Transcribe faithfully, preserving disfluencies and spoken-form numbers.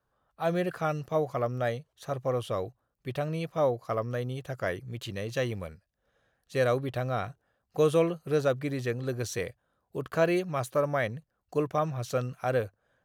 आमिर खान फाव खालामनाय सरफरोशआव बिथांनि फाव खालामनायनि थाखाय मिथिनाय जायोमोन, जेराव बिथाङा गजल रोजाबगिरिजों लोगोसे उदखारि मास्टारमाइन्ड गुलफाम हासान आरो